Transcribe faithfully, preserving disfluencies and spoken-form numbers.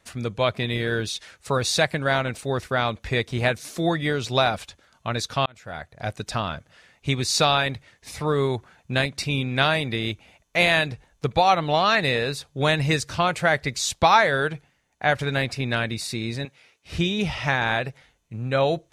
from the Buccaneers for a second round and fourth round pick. He had four years left on his contract at the time. He was signed through nineteen ninety, and the bottom line is when his contract expired after the nineteen ninety season, he had no